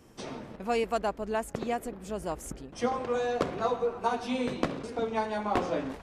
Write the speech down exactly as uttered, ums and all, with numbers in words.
Wojewoda podlaski Jacek Brzozowski. Ciągle nadziei spełniania marzeń.